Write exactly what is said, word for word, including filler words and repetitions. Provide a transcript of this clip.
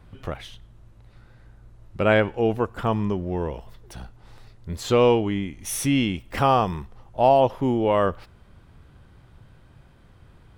depression. But I have overcome the world. And so we see, come, all who are